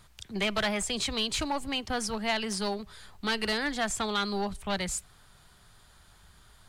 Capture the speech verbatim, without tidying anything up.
Débora, recentemente o Movimento Azul realizou uma grande ação lá no Horto Florestal